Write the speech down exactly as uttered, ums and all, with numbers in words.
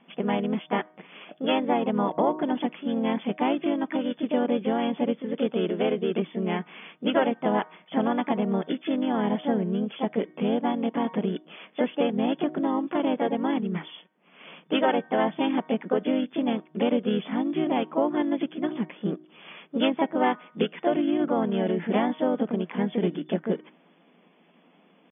してまいりました。現在でも多くの作品が世界中の歌劇場で上演され続けているヴェルディですが、リゴレットはその中でもいち、にを争う人気作、定番レパートリー、そして名曲のオンパレードでもあります。リゴレットはせんはっぴゃくごじゅういちねん、ヴェルディさんじゅうだいこう半の時期の作品。原作はビクトル・ユーゴーによるフランス王族に関する戯曲。